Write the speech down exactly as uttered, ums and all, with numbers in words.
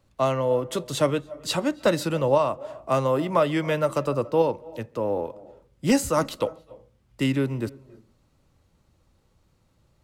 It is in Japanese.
あのちょっとしゃべ喋ったりするのは、あの今有名な方だと、えっと、イエス・アキトっているんです